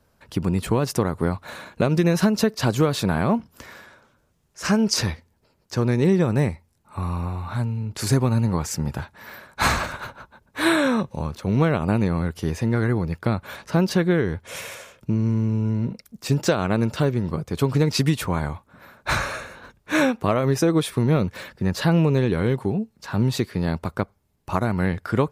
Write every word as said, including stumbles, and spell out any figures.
기분이 좋아지더라고요. 람디는 산책 자주 하시나요? 산책. 저는 일 년에 어, 한 두세 번 하는 것 같습니다. 어, 정말 안 하네요. 이렇게 생각을 해보니까. 산책을, 음, 진짜 안 하는 타입인 것 같아요. 전 그냥 집이 좋아요. 바람이 쐬고 싶으면 그냥 창문을 열고 잠시 그냥 바깥 바람을 그렇게